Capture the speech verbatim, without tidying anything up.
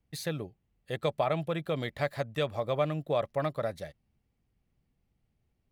ଅରିସେଲୁ ଏକ ପାରମ୍ପରିକ ମିଠା ଖାଦ୍ୟ ଭଗବାନଙ୍କୁ ଅର୍ପଣ କରାଯାଏ ।